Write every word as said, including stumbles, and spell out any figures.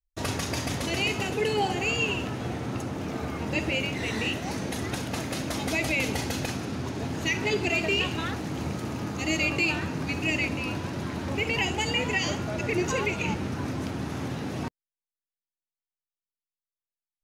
అరే తమ్ముడు అరే అబ్బాయి పేరు ఏంటండి అబ్బాయి పేరు సంకల్ప రెడ్డి అరే రెడ్డి వింద్రా రెడ్డి నిన్ను రమ్మలేదురా అక్కడి నుంచి